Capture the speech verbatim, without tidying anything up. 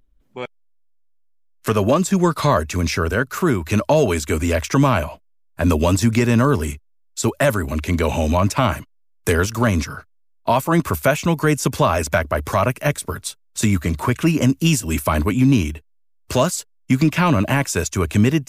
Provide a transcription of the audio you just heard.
But for the ones who work hard to ensure their crew can always go the extra mile, and the ones who get in early so everyone can go home on time, there's Grainger, offering professional-grade supplies backed by product experts so you can quickly and easily find what you need. Plus, you can count on access to a committed